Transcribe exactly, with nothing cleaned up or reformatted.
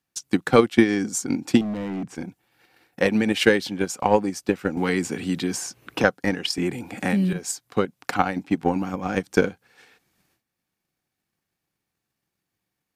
through coaches and teammates and administration, just all these different ways that he just kept interceding and mm. just put kind people in my life to